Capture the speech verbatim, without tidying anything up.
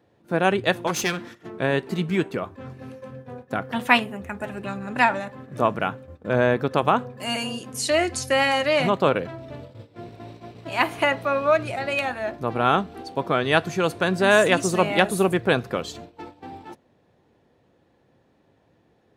Ferrari F osiem e, Tributio. Tak. Ale fajnie ten kamper wygląda, naprawdę. Dobra. E, gotowa? Ej, trzy, cztery. No to ry. Jadę powoli, ale jadę. Dobra, spokojnie. Ja tu się rozpędzę, ja tu, zro ja tu zrobię prędkość.